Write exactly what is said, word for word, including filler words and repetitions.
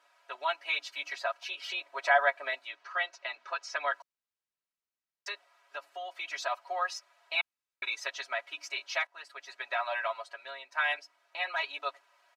the one-page Future Self cheat sheet, which I recommend you print and put somewhere. The full Future Self course, and such as my Peak State checklist, which has been downloaded almost a million times, and my ebook